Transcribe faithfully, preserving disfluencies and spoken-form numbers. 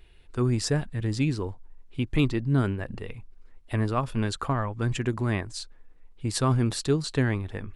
Though he sat at his easel, he painted none that day, and as often as Carl ventured a glance, he saw him still staring at him.